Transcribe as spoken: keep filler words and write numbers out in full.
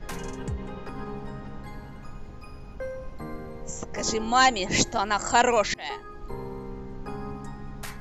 Скажи маме, что она хорошая.